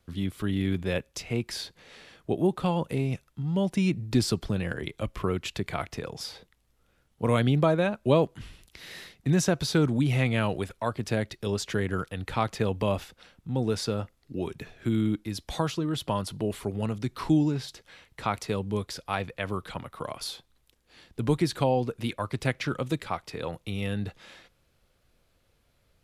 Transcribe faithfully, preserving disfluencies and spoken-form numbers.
review for you that takes what we'll call a multidisciplinary approach to cocktails. What do I mean by that? Well, in this episode, we hang out with architect, illustrator, and cocktail buff Melissa Wood, who is partially responsible for one of the coolest cocktail books I've ever come across. The book is called The Architecture of the Cocktail, and